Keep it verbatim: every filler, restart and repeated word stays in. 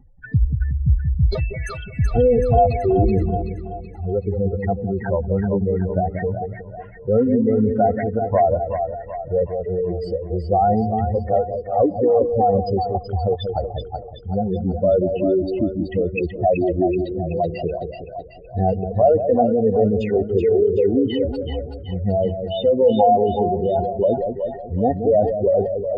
I represent a company called Burnable Manufacturing. Burnable manufactures a product that is designed to hook up outdoor appliances with the house pipe. That would be barbecues, tiki torches, patio units, and like that. Now, the product that I'm going to demonstrate today is a Risha. We have several models of the gas plug, and that gas plug